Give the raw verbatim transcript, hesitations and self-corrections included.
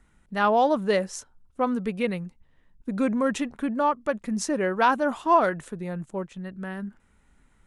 Now all of this, from the beginning, the good merchant could not but consider rather hard for the unfortunate man.